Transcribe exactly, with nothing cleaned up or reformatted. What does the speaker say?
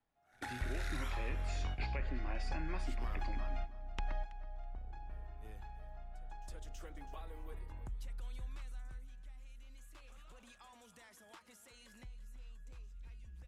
Die großen Hotels sprechen meist ein Massenpublikum an.